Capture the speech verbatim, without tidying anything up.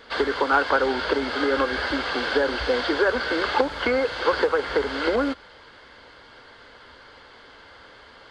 telefonar para o três seis nove cinco zero sete zero cinco que você vai ser muito